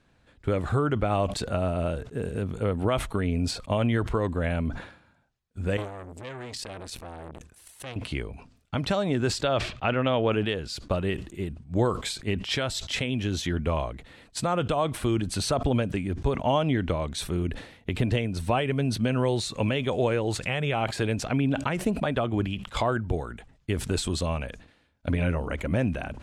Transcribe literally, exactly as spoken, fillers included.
to have heard about uh, uh, Rough Greens on your program. They are very satisfied. Thank you. I'm telling you this stuff, I don't know what it is, but it, it works. It just changes your dog. It's not a dog food. It's a supplement that you put on your dog's food. It contains vitamins, minerals, omega oils, antioxidants. I mean, I think my dog would eat cardboard if this was on it. I mean, I don't recommend that.